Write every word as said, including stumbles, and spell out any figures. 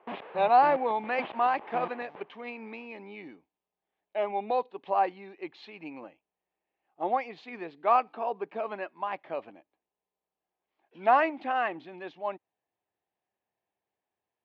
And I will make my covenant between me and you, and will multiply you exceedingly. I want you to see this. God called the covenant my covenant. Nine times in this one